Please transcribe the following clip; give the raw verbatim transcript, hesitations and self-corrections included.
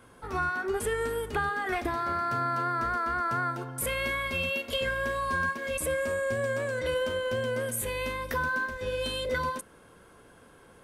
万のスーパーレター、正義を愛する世界の